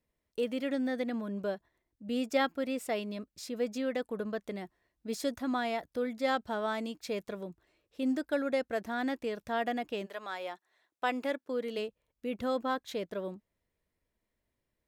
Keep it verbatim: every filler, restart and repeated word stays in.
എതിരിടുന്നതിന് മുൻപ്, ബീജാപുരി സൈന്യം ശിവജിയുടെ കുടുംബത്തിന് വിശുദ്ധമായ തുൾജാ ഭവാനി ക്ഷേത്രവും ഹിന്ദുക്കളുടെ പ്രധാന തീർത്ഥാടന കേന്ദ്രമായ പണ്ഢർപൂരിലെ വിഠോബ ക്ഷേത്രവും.